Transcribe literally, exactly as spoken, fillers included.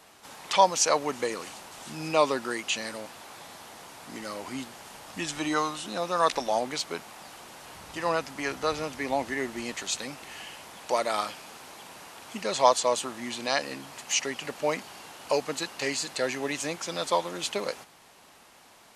Thomas Elwood Bailey, another great channel. You know, he his videos, you know, they're not the longest, but you don't have to be, it doesn't have to be a long video to be interesting. But uh, he does hot sauce reviews and that, and straight to the point, opens it, tastes it, tells you what he thinks, and that's all there is to it.